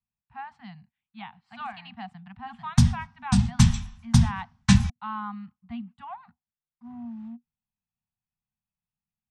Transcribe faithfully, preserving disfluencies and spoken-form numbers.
person. Yeah, like so a skinny person, but a person. The fun fact about Millie is that um they don't